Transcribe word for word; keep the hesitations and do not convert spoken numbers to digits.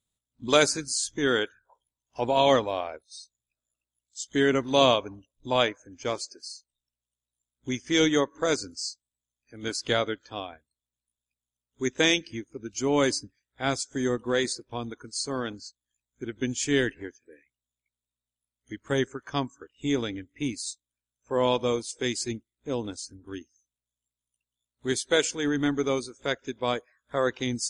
Blessed Spirit of our lives, Spirit of love and life and justice, we feel your presence in this gathered time. We thank you for the joys and ask for your grace upon the concerns that have been shared here today. We pray for comfort, healing, and peace for all those facing illness and grief. We especially remember those affected by Hurricane